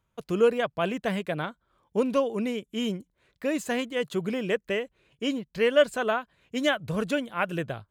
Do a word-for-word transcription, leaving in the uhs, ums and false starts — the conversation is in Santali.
ᱛᱩᱞᱟᱹᱣ ᱨᱮᱭᱟᱜ ᱯᱟᱹᱞᱤ ᱛᱟᱦᱮᱸ ᱠᱟᱱᱟ ᱩᱱᱫᱚ ᱩᱱᱤ ᱤᱧ ᱠᱟᱹᱭ ᱥᱟᱹᱦᱤᱡᱼᱮ ᱪᱩᱜᱽᱞᱤ ᱞᱮᱫᱛᱮ ᱤᱧ ᱴᱨᱮᱞᱟᱨ ᱥᱟᱞᱟᱜ ᱤᱧᱟᱹᱜ ᱫᱷᱳᱨᱡᱳᱧ ᱟᱫ ᱞᱮᱫᱟ ᱾